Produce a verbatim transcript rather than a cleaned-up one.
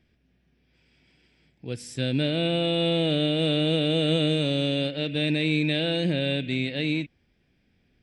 والسماء بنيناها بأيد